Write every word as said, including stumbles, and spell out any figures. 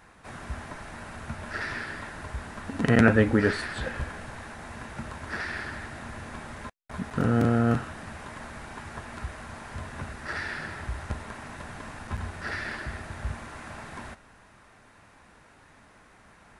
And I think we just uh,